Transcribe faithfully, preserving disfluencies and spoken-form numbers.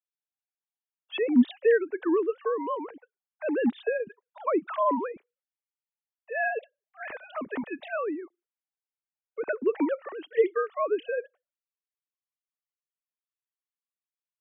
James stared at the gorilla for a moment, and then said, quite calmly, "Dad, I have something to tell you." Without looking up from his paper, Father said,